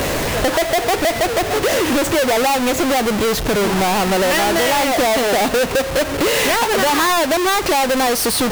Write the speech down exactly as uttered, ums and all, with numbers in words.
Då skrev jag länge som vi hade brus på rummet, Hanna-Lena. Det var inte det här, de här kläderna är så